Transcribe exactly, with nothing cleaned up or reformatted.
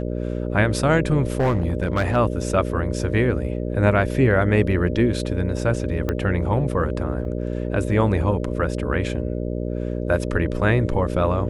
I am sorry to inform you that my health is suffering severely, and that I fear I may be reduced to the necessity of returning home for a time, as the only hope of restoration. That's pretty plain, poor fellow.